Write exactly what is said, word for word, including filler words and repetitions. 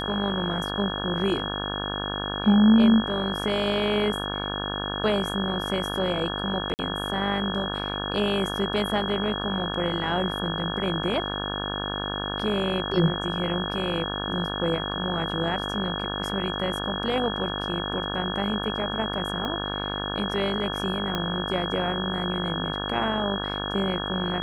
como lo más concurrido. Mm. Entonces, pues no sé, estoy ahí como pensando, eh, estoy pensando irme como por el lado del Fondo Emprender, que pues nos dijeron que nos podía como ayudar, sino que pues ahorita es complejo porque por tanta gente que ha fracasado, entonces le exigen a uno ya llevar un año en el mercado, tener como una